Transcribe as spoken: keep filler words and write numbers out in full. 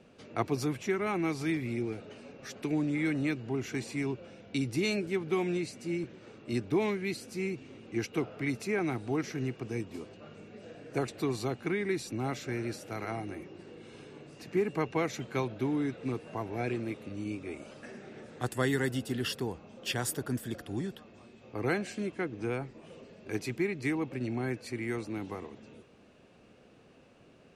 А позавчера она заявила, что у нее нет больше сил и деньги в дом нести, и дом вести, и что к плите она больше не подойдет. Так что закрылись наши рестораны. Теперь папаша колдует над поваренной книгой. А твои родители что, часто конфликтуют? Раньше никогда, а теперь дело принимает серьезный оборот.